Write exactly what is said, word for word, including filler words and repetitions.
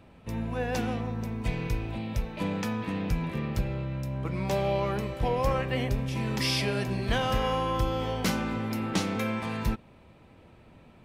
Well, but more important, you should know